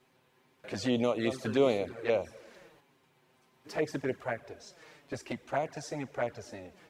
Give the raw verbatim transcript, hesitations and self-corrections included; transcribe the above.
because you're not used to doing it. Yeah. It takes a bit of practice. Just keep practicing and practicing it.